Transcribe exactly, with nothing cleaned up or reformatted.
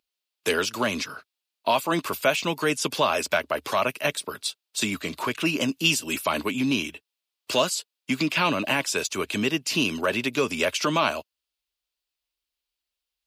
There's Grainger, offering professional-grade supplies backed by product experts so you can quickly and easily find what you need. Plus, you can count on access to a committed team ready to go the extra mile